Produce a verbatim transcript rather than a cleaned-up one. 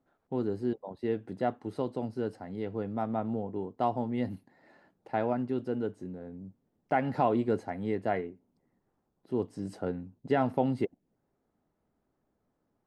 或者是某些比较不受重视的产业会慢慢没落，到后面台湾就真的只能单靠一个产业在做支撑，这样风险